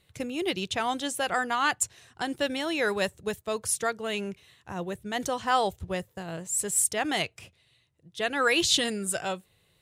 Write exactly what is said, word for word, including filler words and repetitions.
community, challenges that are not unfamiliar with, with folks struggling uh, with mental health, with uh, systemic generations of